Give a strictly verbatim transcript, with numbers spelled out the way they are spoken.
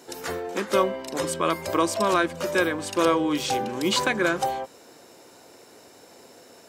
Então, vamos para a próxima live que teremos para hoje no Instagram.